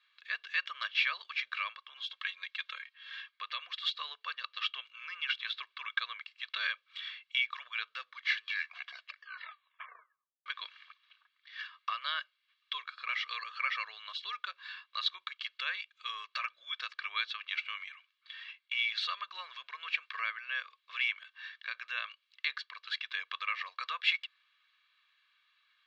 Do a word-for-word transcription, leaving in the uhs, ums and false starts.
Это, это начало очень грамотного наступления на Китай, потому что стало понятно, что нынешняя структура экономики Китая и, грубо говоря, добыча денег, она только хороша, хороша ровно настолько, насколько Китай э, торгует и открывается внешнему миру. И самое главное, выбрано очень правильное время, когда экспорт из Китая подорожал, когда вообще